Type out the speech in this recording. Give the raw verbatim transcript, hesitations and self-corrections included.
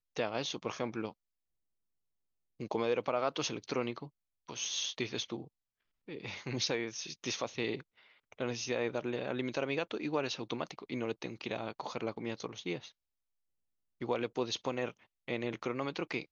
te haga eso. Por ejemplo, un comedero para gatos electrónico, pues dices tú, eh, me satisface la necesidad de darle a alimentar a mi gato, igual es automático y no le tengo que ir a coger la comida todos los días. Igual le puedes poner en el cronómetro que